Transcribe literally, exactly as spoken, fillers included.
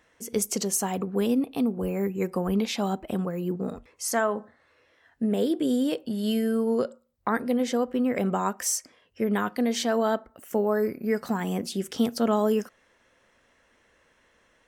is to decide when and where you're going to show up and where you won't. So maybe you aren't going to show up in your inbox. You're not going to show up for your clients. You've canceled all your